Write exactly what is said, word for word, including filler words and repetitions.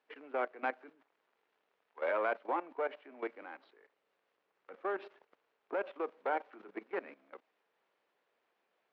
Kittens are connected? Well, that's one question we can answer. But first, let's look back to the beginning of